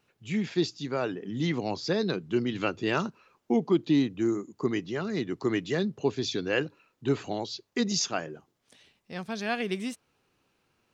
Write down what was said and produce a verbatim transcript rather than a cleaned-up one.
du festival Livre en scène deux mille vingt et un, aux côtés de comédiens et de comédiennes professionnels de France et d'Israël. Et enfin, Gérard, il existe